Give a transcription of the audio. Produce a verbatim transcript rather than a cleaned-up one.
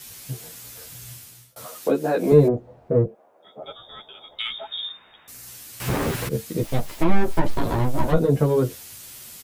What that means is if you have five percent, I'm not in trouble with